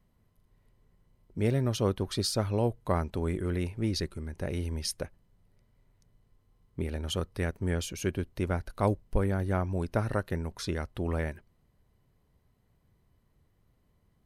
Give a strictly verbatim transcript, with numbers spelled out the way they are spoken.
Mielenosoituksissa loukkaantui yli viisikymmentä ihmistä. Mielenosoittajat myös sytyttivät kauppoja ja muita rakennuksia tuleen.